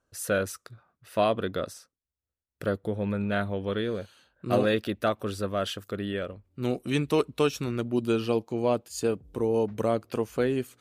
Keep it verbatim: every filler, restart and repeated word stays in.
Сеск Фабрегас, про якого ми не говорили, ну, але який також завершив кар'єру. Ну, він то, точно не буде жалкуватися про брак трофеїв,